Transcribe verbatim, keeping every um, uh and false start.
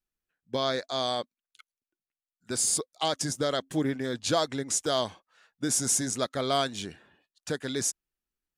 by uh, the artist that I put in here, Juggling Star. This is Sizzla Kalonji. Take a listen.